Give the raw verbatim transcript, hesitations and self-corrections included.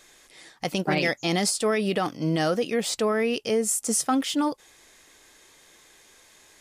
I think when right. you're in a story, you don't know that your story is dysfunctional.